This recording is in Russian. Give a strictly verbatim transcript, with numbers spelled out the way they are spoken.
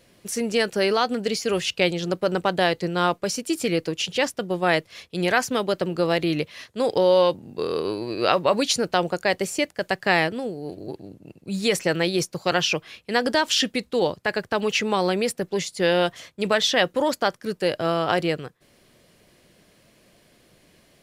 инцидента. И ладно, дрессировщики, они же нападают и на посетителей, это очень часто бывает, и не раз мы об этом говорили. Ну, обычно там какая-то сетка такая, ну, если она есть, то хорошо. Иногда в Шапито, так как там очень мало места, площадь небольшая, просто открытая арена.